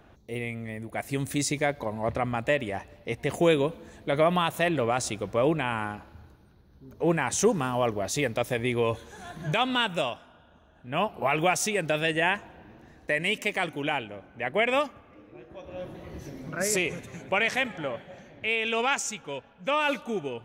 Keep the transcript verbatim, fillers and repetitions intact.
en educación física con otras materias este juego, lo que vamos a hacer es lo básico, pues una, una suma o algo así. Entonces digo, dos más dos, ¿no? O algo así, entonces ya tenéis que calcularlo, ¿de acuerdo? Sí, por ejemplo, eh, lo básico, dos al cubo.